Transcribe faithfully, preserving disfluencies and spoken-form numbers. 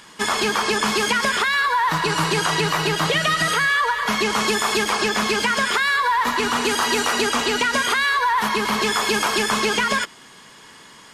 You, you, you got the power. You, you, you, you, you got the power. You, you, you, you, you got the power. You, you, you, you, you got the power. You, you, you, you, you got the